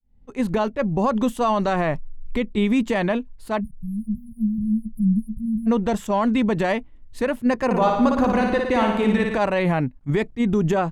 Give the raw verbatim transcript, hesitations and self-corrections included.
ਇਸ ਗੱਲ ਤੇ ਬਹੁਤ ਗੁੱਸਾ ਆਉਂਦਾ ਹੈ ਕਿ ਟੀਵੀ ਚੈਨਲ ਨੂੰ ਦਰਸਾਉਣ ਦੀ ਬਜਾਏ ਸਿਰਫ ਨਕਾਰਾਤਮਕ ਖਬਰਾਂ ਤੇ ਧਿਆਨ ਕੇਂਦਰਿਤ ਕਰ ਰਹੇ ਹਨ। ਵਿਅਕਤੀ ਦੂਜਾ